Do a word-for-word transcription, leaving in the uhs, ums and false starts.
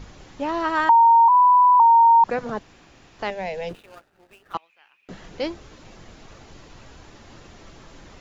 Yeah. Grandma time right when she was moving house ah. Then